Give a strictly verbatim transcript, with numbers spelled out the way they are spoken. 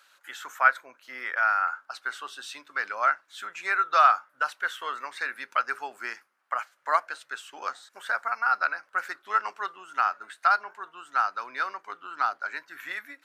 Isso faz com que ah, as pessoas se sintam melhor. Se o dinheiro da, das pessoas não servir para devolver para as próprias pessoas, não serve para nada, né? A prefeitura não produz nada, o Estado não produz nada, a União não produz nada. A gente vive